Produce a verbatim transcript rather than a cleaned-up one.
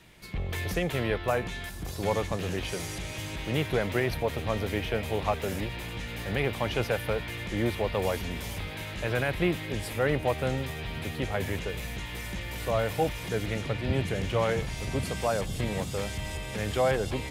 The same can be applied to water conservation. We need to embrace water conservation wholeheartedly and make a conscious effort to use water wisely. As an athlete, it's very important to keep hydrated. So I hope that we can continue to enjoy a good supply of clean water and enjoy a good